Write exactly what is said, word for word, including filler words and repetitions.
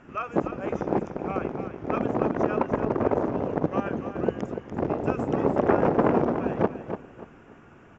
Love is patient and kind. Love is not jealous, full of pride or rude. It does not stand in the way.